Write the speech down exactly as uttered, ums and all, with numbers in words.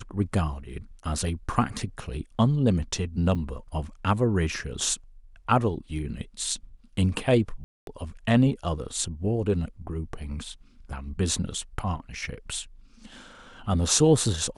regarded as a practically unlimited number of avaricious adult units incapable of any other subordinate groupings than business partnerships, and the sources